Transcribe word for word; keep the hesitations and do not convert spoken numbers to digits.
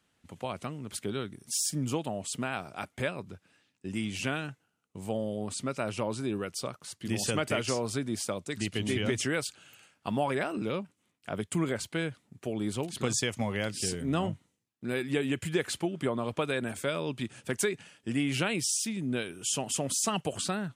On peut pas attendre, parce que là, si nous autres, on se met à, à perdre, les gens vont se mettre à jaser des Red Sox, puis vont Celtics. se mettre à jaser des Celtics, des puis Patriots. des Patriots. À Montréal, là, avec tout le respect pour les autres... C'est là, pas le C F Montréal qui... Non. Il n'y a, a plus d'expo, puis on n'aura pas de N F L. Puis, fait que, tu sais, les gens ici ne, sont, sont cent pour cent